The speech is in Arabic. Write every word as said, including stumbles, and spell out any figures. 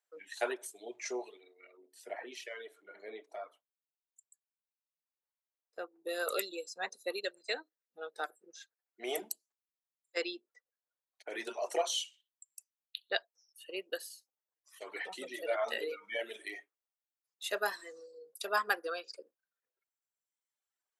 بيخليك في مود شغل ما تسرحيش يعني في الاغاني بتاعته. طب قولي، سمعت فريد قبل كده ولا ما تعرفوش؟ مين؟ فريد فريد الأطرش؟ لا فريد بس. طب احكي لي ده عنه، بيعمل ايه؟ شبه شبه احمد جمال كده.